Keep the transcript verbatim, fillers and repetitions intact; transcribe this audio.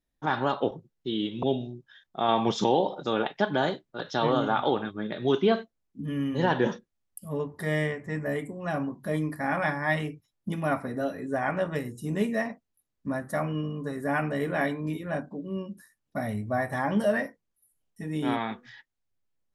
vàng là ổn thì mua uh, một số rồi lại cất đấy, rồi chờ ừ. giá ổn rồi mình lại mua tiếp, ừ. thế là được. Ok, thế đấy cũng là một kênh khá là hay, nhưng mà phải đợi giá nó về chín x đấy, mà trong thời gian đấy là anh nghĩ là cũng phải vài tháng nữa đấy. Thế thì à,